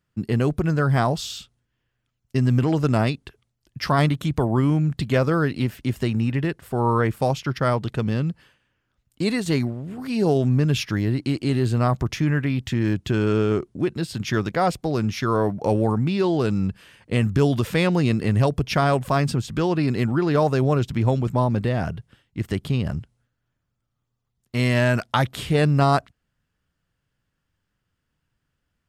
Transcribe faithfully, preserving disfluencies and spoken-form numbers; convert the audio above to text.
and opening their house in the middle of the night, trying to keep a room together if if they needed it for a foster child to come in. It is a real ministry. It, it is an opportunity to to witness and share the gospel and share a, a warm meal and and build a family and, and help a child find some stability. And, and really all they want is to be home with mom and dad if they can. And I cannot